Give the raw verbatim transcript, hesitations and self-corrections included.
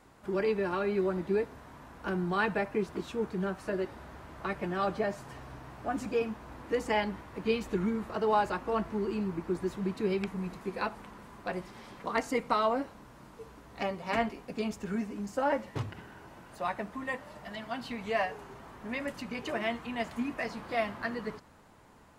Whatever, how you want to do it. Um, my back rest is short enough so that I can now just, once again, this hand against the roof. Otherwise I can't pull in because this will be too heavy for me to pick up. But it's bicep power and hand against the roof inside. So I can pull it, and then once you're here, remember to get your hand in as deep as you can under the